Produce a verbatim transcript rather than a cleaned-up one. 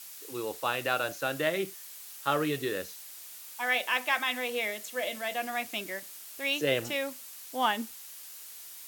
We will find out on Sunday. How are we going to do this? All right, I've got mine right here. It's written right under my finger. Three, Same. two, one.